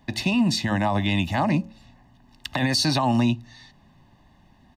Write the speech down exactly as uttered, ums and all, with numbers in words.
the teens here in Allegheny County. And this is only